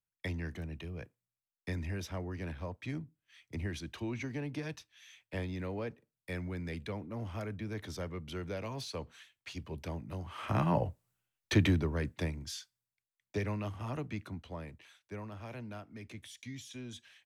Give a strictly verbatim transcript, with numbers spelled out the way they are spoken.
and you're going to do it. And here's how we're going to help you. And here's the tools you're going to get. And you know what? And when they don't know how to do that, because I've observed that also, people don't know how to do the right things. They don't know how to be compliant. They don't know how to not make excuses